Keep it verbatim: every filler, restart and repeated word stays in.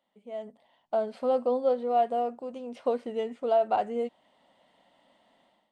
每天，嗯，除了工作之外，都要固定抽时间出来把这些